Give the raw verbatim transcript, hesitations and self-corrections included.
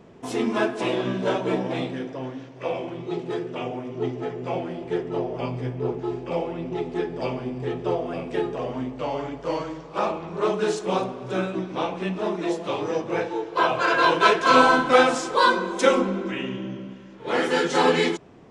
See Matilda with me. Get going, going, get going, get going, get going, get going, going, get going, get going, get going, going, going. Up rode the squatter, mounted on his thoroughbred. Up rode the troopers, one, two, three. Where's the jolly?